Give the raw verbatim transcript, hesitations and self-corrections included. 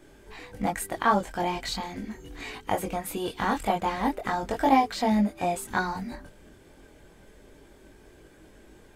Next, autocorrection. As you can see, after that, autocorrection is on.